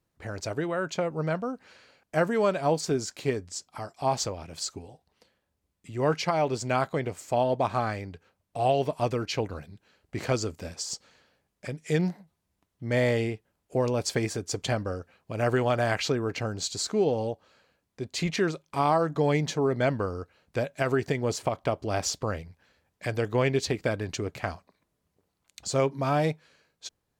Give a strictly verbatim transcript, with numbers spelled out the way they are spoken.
parents everywhere to remember. Everyone else's kids are also out of school. Your child is not going to fall behind all the other children because of this. And in May, or let's face it, September, when everyone actually returns to school, the teachers are going to remember that everything was fucked up last spring, and they're going to take that into account. So my